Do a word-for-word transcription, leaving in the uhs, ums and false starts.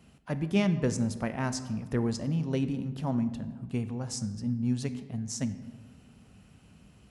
I began business by asking if there was any lady in Kilmington who gave lessons in music and singing.